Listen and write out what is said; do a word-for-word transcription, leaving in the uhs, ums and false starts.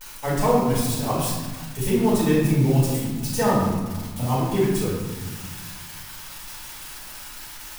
I told Mister Stubbs if he wanted anything more to eat to tell me, and I would give it to him.